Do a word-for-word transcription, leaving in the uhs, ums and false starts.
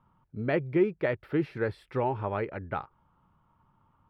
میکگئی catfish restaurant ہوائی اڈا